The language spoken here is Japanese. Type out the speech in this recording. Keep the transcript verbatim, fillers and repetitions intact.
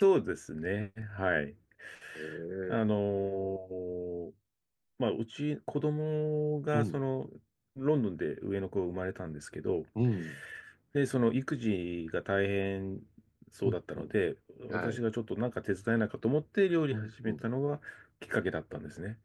そうですね。はい。ええ、あのーまあ、うち子供がそうん、のロンドンで上の子が生まれたんですけど、うん、で、その育児が大変そうん、うだったうん。ので、はい。私がちょっとなんか手伝えないかと思って料理うん、始うん。めたのがきっかけだったんですね。